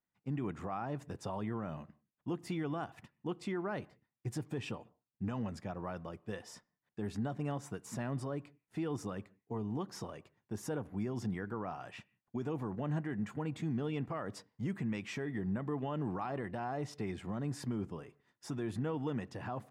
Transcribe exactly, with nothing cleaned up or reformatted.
into a drive that's all your own. Look to your left. Look to your right. It's official. No one's got a ride like this. There's nothing else that sounds like, feels like, or looks like the set of wheels in your garage. With over one hundred twenty-two million parts, you can make sure your number one ride or die stays running smoothly, so there's no limit to how